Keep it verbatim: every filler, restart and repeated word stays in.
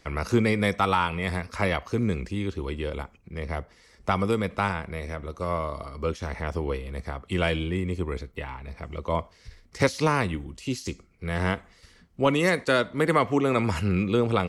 มาคือในในตารางนี้ฮะขยับขึ้นหนึ่งที่ก็ถือว่าเยอะละนะครับตามมาด้วย Meta นะครับแล้วก็ Berkshire Hathaway นะครับ Eli Lilly นี่คือบริษัทยานะครับแล้วก็ Tesla อยู่ที่สิบนะฮะวันนี้จะไม่ได้มาพูดเรื่องน้ำมันเรื่องพลัง